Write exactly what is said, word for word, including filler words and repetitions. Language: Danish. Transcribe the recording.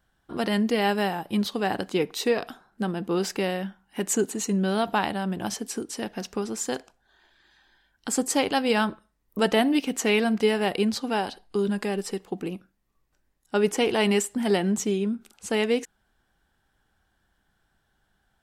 hvordan det er at være introvert og direktør, når man både skal have tid til sine medarbejdere, men også have tid til at passe på sig selv. Og så taler vi om, hvordan vi kan tale om det at være introvert, uden at gøre det til et problem. Og vi taler i næsten halvanden time, så jeg vil ikke